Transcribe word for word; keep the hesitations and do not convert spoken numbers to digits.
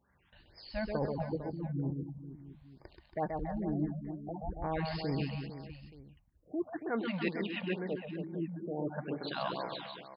Circle of the moon. That's the moon. I see. Who has something that is different for themselves?